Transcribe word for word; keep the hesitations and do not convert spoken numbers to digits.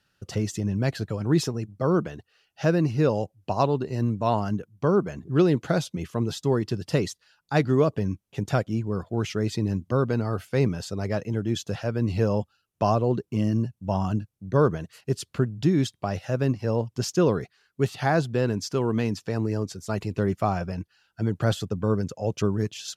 tasting in Mexico. And recently, bourbon, Heaven Hill bottled in bond bourbon really impressed me from the story to the taste. I grew up in Kentucky where horse racing and bourbon are famous, and I got introduced to Heaven Hill bottled in bond bourbon. It's produced by Heaven Hill Distillery, which has been and still remains family owned since nineteen thirty-five. And I'm impressed with the bourbon's ultra rich,